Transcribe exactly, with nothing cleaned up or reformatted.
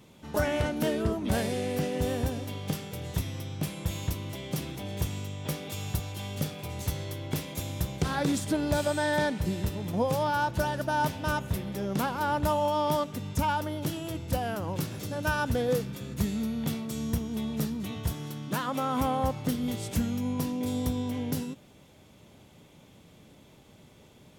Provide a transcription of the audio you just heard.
Brand new man. I used to love a man, him. Oh, I brag about my freedom. How no one could tie me down. Then I met you. Now my heart beats true.